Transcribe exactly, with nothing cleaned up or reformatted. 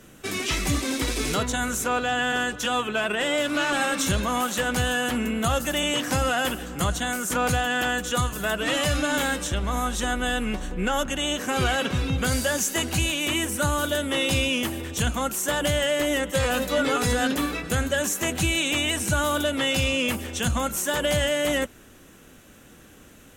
نو چند ساله جاولره من چه موجم ناگری خبر نو چند ساله جاولره من چه موجم ناگری خبر من دست کی ظالمی چه حد سرت گلازر من دست کی ظالمی چه حد سرت